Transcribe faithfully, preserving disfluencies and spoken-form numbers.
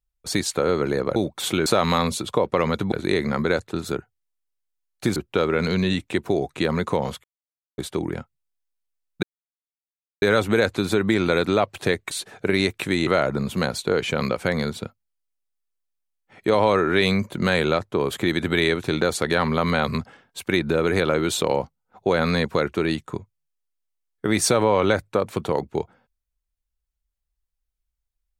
Sista överlevare. Bokslut. Tillsammans skapar de ett egna berättelser. Till slut över en unik epok i amerikansk historia. Deras berättelser bildar ett lapptäcks rekvi i världens mest ökända fängelse. Jag har ringt, mejlat och skrivit brev till dessa gamla män spridda över hela U S A och en i Puerto Rico. Vissa var lätta att få tag på.